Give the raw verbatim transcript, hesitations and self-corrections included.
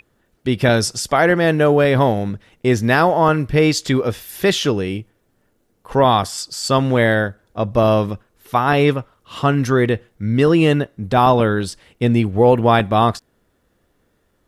because Spider-Man No Way Home is now on pace to officially cross somewhere above five hundred million dollars in the worldwide box.